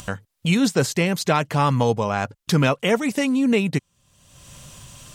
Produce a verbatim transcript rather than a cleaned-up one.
Use the Stamps dot com mobile app to mail everything you need to